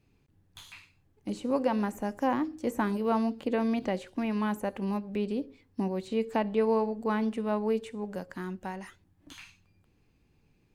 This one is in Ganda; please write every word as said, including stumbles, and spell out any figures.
Ekibuga Masaka kisangibwa mu kilomita kikumi mu asatu mu bbiri mu bukiikaddyo bw'obugwanjuba bw'ekibuga Kampala.